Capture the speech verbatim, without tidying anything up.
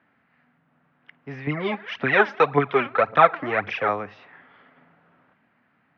Извини, что я с тобой только так не общалась.